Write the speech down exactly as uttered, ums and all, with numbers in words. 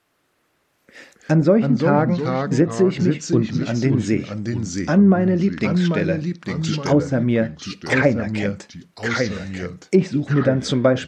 An solchen Tagen setze ich mich unten an den See, an meine Lieblingsstelle, die außer mir keiner kennt. Ich suche mir dann zum Beispiel